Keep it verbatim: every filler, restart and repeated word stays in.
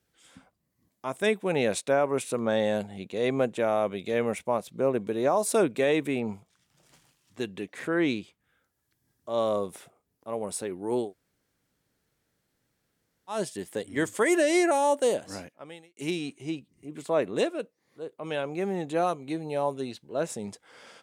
I think when he established a man, he gave him a job, he gave him responsibility, but he also gave him the decree of, I don't want to say rule, positive thing. You're free to eat all this. Right. I mean, he he he was like, live it. I mean, I'm giving you a job, I'm giving you all these blessings.